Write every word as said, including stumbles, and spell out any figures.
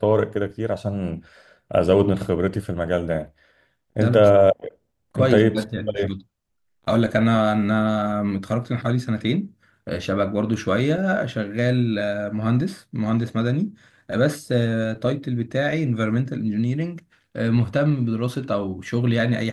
طوارئ كده كتير عشان ازود من خبرتي في المجال ده يعني. ده انت مش انت كويس ايه بجد يعني، بتشتغل ايه؟ شاطر. اقول لك، انا انا اتخرجت من حوالي سنتين. آه، شبك برضو شويه، شغال آه، مهندس مهندس مدني. آه، بس التايتل بتاعي environmental engineering. آه، مهتم بدراسه او شغل يعني اي